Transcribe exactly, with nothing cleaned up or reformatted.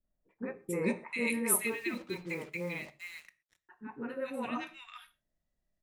グッて、エクセルで送ってきてくれて、それでもう、